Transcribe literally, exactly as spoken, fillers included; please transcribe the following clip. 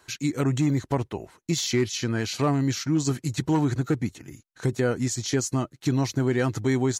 и орудийных портов, исчерченная шрамами шлюзов и тепловых накопителей. Хотя, если честно, киношный вариант боевой